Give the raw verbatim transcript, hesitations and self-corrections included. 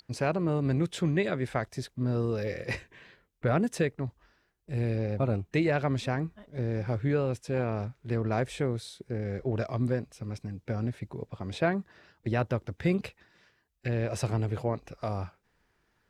koncerter med, men nu turnerer vi faktisk med øh, børnetekno. Øh, Hvordan? D R Ramasjang øh, har hyret os til at lave live shows. Øh, Oda Omvendt, som er sådan en børnefigur på Ramasjang, og jeg er doktor Pink, øh, og så render vi rundt og